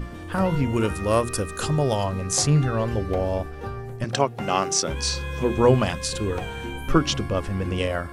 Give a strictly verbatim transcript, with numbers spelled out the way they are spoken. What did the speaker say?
How he would have loved to have come along and seen her on the wall and talked nonsense or romance to her, perched above him in the air.